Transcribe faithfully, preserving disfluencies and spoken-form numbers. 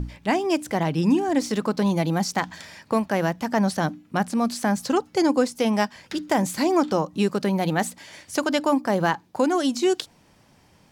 来月からリニューアルすることになりました。今回は高野さん、松本さん揃ってのご出演が一旦最後ということになります。そこで今回はこの移住